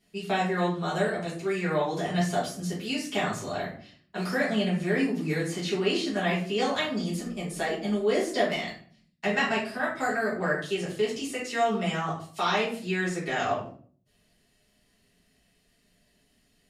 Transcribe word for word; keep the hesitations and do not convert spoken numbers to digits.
thirty-five-year-old mother of a three-year-old and a substance abuse counselor. I'm currently in a very weird situation that I feel I need some insight and wisdom in. I met my current partner at work. He's a fifty-six-year-old male five years ago.